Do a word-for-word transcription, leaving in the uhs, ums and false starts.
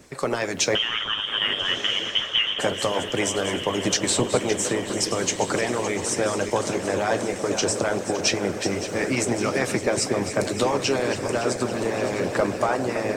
Ako najveća kad to priznaju i politički suparnici, mi smo već pokrenuli sve one potrebne radnje koje će stranku učiniti iznimno efikasnom kad dođe razdoblje kampanje